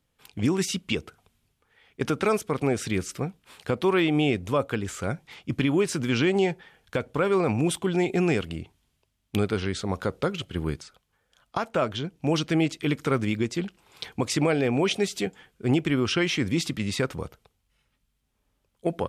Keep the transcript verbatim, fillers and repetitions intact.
Велосипед – это транспортное средство, которое имеет два колеса и приводится в движение, как правило, мускульной энергией. Но это же и самокат также приводится. А также может иметь электродвигатель максимальной мощности, не превышающей двести пятьдесят ватт. Опа!